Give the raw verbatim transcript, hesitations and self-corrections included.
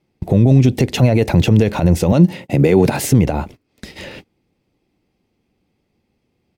공공주택 청약에 당첨될 가능성은 매우 낮습니다.